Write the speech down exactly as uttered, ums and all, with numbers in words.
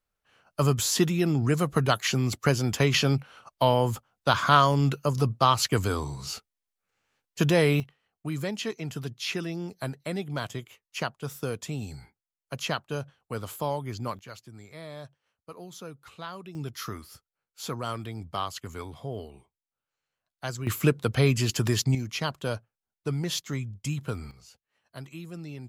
of Obsidian River Productions' presentation of The Hound of the Baskervilles. Today, we venture into the chilling and enigmatic Chapter thirteen, a chapter where the fog is not just in the air, but also clouding the truth surrounding Baskerville Hall. As we flip the pages to this new chapter, the mystery deepens, and even the